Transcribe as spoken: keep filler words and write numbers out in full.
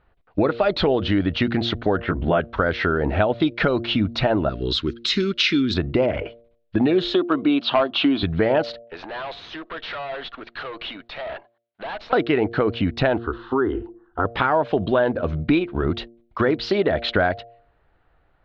What if I told you that you can support your blood pressure and healthy C O Q ten levels with two chews a day? The new SuperBeets Heart Chews Advanced is now supercharged with C O Q ten. That's like getting C O Q ten for free. Our powerful blend of beetroot, grapeseed extract,